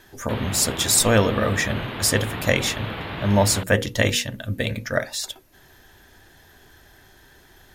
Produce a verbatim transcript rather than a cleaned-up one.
Problems such as soil erosion, acidification, and loss of vegetation are being addressed.